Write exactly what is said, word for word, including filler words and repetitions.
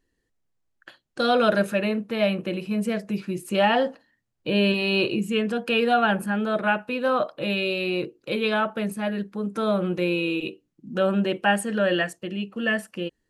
todo lo referente a inteligencia artificial eh, y siento que he ido avanzando rápido. Eh, he llegado a pensar el punto donde, donde pase lo de las películas